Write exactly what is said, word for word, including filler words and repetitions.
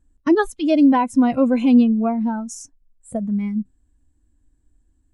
"I must be getting back to my overhanging warehouse," said the man.